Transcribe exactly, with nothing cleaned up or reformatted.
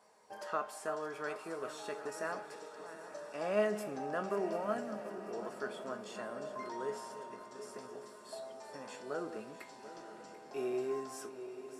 Top sellers right here. Let's check this out. And number one, well, the first one shown on the list, if this thing will finish loading, is